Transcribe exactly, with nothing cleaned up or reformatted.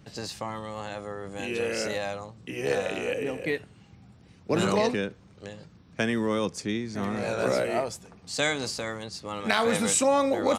This farmer will have a revenge yeah. on Seattle. Yeah, uh, yeah, Milk yeah. it. What is it called? It. Yeah. Penny royalties on yeah, it. That's right. what I was thinking. Serve the Servants, one of my now, favorites. Now, is the song, what,